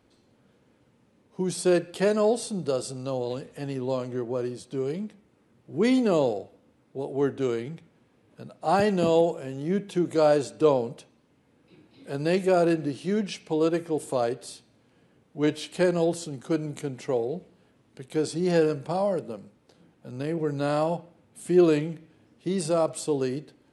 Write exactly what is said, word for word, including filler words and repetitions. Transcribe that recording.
who said, Ken Olson doesn't know any longer what he's doing. We know what we're doing, and I know, and you two guys don't. And they got into huge political fights, which Ken Olson couldn't control because he had empowered them. And they were now feeling he's obsolete,